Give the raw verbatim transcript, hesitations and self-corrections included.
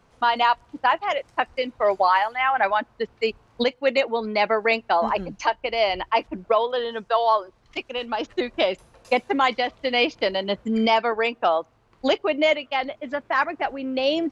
mine out because I've had it tucked in for a while now, and I want to see liquid. It will never wrinkle. Mm-hmm. I can tuck it in. I could roll it in a ball and stick it in my suitcase, get to my destination, and it's never wrinkled. Liquid knit, again, is a fabric that we named